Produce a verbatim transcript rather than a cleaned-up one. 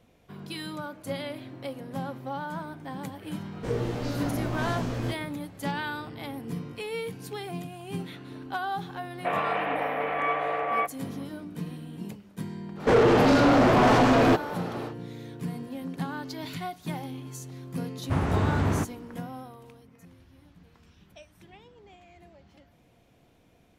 You all day, making love all night. Cause you're up, then you're down, and in between. Oh, I really wanna know, what do you mean? When you nod your head yes, but you wanna say no. What do you mean? It's raining, which is